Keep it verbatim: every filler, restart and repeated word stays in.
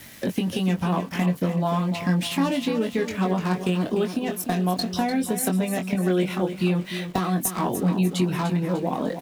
thinking about kind of the long-term strategy with your travel hacking, looking at spend multipliers is something that can really help you balance out what you do have in your wallet.